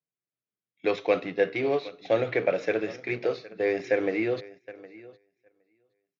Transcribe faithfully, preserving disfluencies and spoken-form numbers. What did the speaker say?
Los cuantitativos son los que para ser descritos deben ser medidos